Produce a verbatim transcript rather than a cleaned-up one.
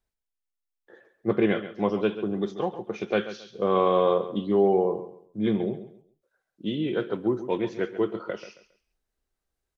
Например, можно взять какую-нибудь строку, посчитать э, ее длину, и это будет вполне себе какой-то хэш.